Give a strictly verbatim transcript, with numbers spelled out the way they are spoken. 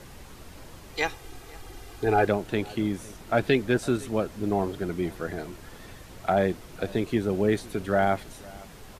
Yeah. And I don't think he's, I think this is what the norm's going to be for him. I, I think he's a waste to draft